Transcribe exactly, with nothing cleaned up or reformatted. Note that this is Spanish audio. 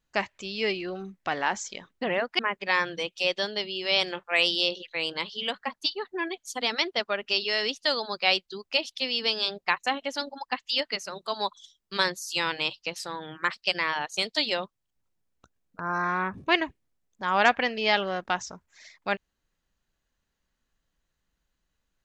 castillo y un palacio. Creo que más grande, que es donde viven los reyes y reinas. Y los castillos no necesariamente, porque yo he visto como que hay duques que viven en casas que son como castillos, que son como mansiones, que son más que nada, siento yo. Ah, bueno, ahora aprendí algo de paso. Bueno,